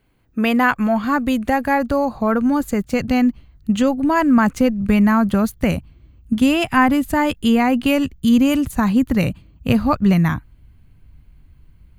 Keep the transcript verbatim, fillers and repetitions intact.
ᱢᱮᱱᱟᱜ ᱢᱚᱦᱟᱵᱤᱨᱫᱟᱹᱜᱟᱲ ᱫᱚ ᱦᱚᱲᱢᱚ ᱥᱮᱪᱮᱫ ᱨᱮᱱ ᱡᱳᱜᱢᱟᱱ ᱢᱟᱪᱮᱫ ᱵᱮᱱᱟᱣ ᱡᱚᱥᱛᱮ ᱜᱮᱟᱨᱮᱥᱟᱭ ᱮᱭᱟᱭᱜᱮᱞ ᱤᱨᱟᱹᱞ ᱥᱟᱹᱦᱤᱛ ᱨᱮ ᱮᱦᱚᱵ ᱞᱮᱱᱟ ᱾